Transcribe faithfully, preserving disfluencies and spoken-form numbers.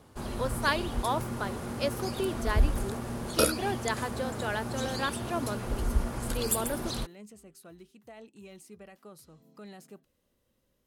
O sign of ପାଇଁ SOP ଜାରିକୁ କେନ୍ଦ୍ର ଜାହାଜ ଚଳାଚଳ ରାଷ୍ଟ୍ରମନ୍ତ୍ରୀ Shri Mansukh violencia sexual digital y el ciberacoso con las que